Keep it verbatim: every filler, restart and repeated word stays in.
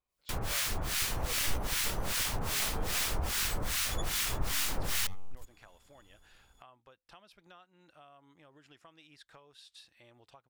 Northern California. Um, but Thomas MacNaughton, um, you know, originally from the East Coast, and we'll talk